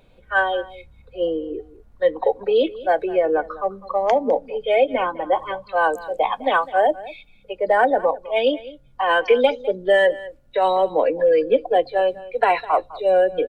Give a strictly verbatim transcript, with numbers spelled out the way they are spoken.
hai thì mình cũng biết là bây giờ là không có một cái ghế nào mà nó an toàn cho đảng nào hết, thì cái đó là một cái à, cái lesson learn cho mọi người, nhất là cho cái bài học cho những